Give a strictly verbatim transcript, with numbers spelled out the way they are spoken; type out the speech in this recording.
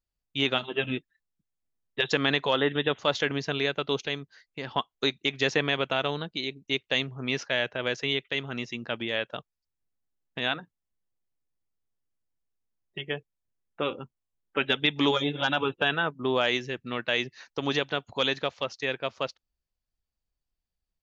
ये गाना जरूरी। जैसे मैंने कॉलेज में जब फर्स्ट एडमिशन लिया था तो उस टाइम एक, एक जैसे मैं बता रहा हूँ ना कि एक एक टाइम हमीज का आया था, वैसे ही एक टाइम हनी सिंह का भी आया था। है ना? ठीक है। तो तो जब भी ब्लू आइज गाना बजता है ना, ब्लू आइज हिप्नोटाइज, तो मुझे अपना कॉलेज का फर्स्ट ईयर का फर्स्ट